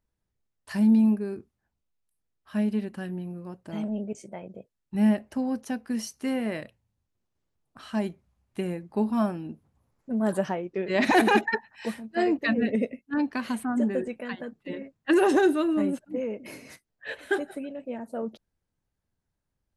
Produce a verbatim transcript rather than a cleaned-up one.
タイミング、入れるタイミングがあったら、タイミング次第で。ね、到着して、入って、ご飯まず入る。で、ご飯なんかね、なんか挟んで、ちょっと時間経って、そうそうそうそう。入って、で、次の日朝起き